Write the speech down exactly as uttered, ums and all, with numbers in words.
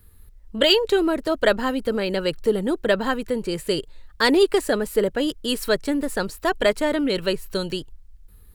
Brain ట్యూమర్తో ప్రభావితమైన వ్యక్తులను ప్రభావితం చేసే అనేక సమస్యలపై ఈ స్వచ్ఛంద సంస్థ ప్రచారం నిర్వహిస్తోంది.